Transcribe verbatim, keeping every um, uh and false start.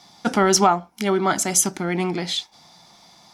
Supper as well. Yeah, we might say supper in English.